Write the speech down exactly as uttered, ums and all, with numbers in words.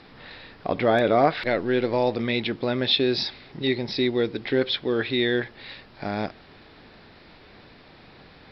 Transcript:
I'll dry it off. Got rid of all the major blemishes. You can see where the drips were here. Uh,